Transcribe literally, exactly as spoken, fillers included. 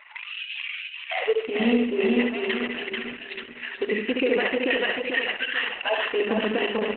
تفتكر بقى تفتكر بقى تفتكر